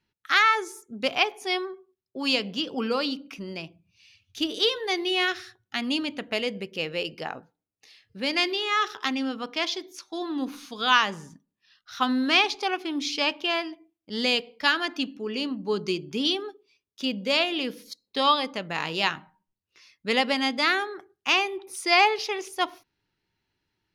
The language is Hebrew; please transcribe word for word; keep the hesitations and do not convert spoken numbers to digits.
אז בעצם הוא, יגיע, הוא לא יקנה. כי אם נניח אני מטפלת בכאבי גב, ונניח אני מבקשת סכום מופרז, חמשת אלפים שקל לכמה טיפולים בודדים, כדי לפתור את הבעיה. ולבן אדם אין צל של ספק